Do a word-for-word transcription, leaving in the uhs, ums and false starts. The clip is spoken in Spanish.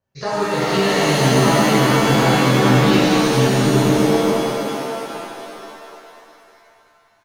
Está protegida